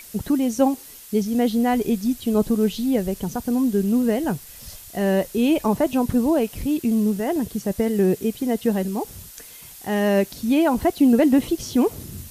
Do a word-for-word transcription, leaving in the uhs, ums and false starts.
Donc tous les ans, les Imaginales éditent une anthologie avec un certain nombre de nouvelles. Euh, et en fait, Jean Pruvot a écrit une nouvelle qui s'appelle euh, « Et puis naturellement », euh, qui est en fait une nouvelle de fiction,